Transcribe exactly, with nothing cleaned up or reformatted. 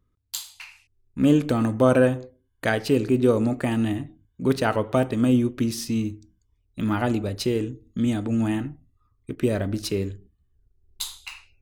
Milton Obote kacel ki jo mukene gucako parti me U P C i mwaka alip acel mia abongwen ki pyera abicel.